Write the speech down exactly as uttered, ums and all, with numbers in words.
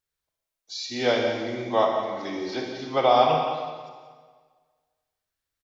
sia in lingua inglese il brano